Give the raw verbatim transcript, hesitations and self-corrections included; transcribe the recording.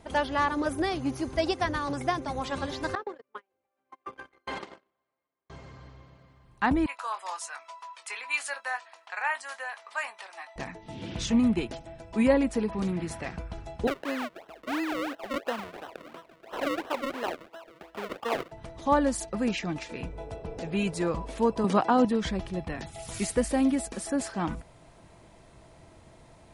Reportajlarimizni YouTube'dagi kanalimizdan tomosha qilishni ham unutmang. Amerika ovozi. Televizorda, radioda va internetda. Shuningdek, uyali telefoningizda. Xolis va ishonchli. Video, foto va audio shaklida. Istasangiz siz ham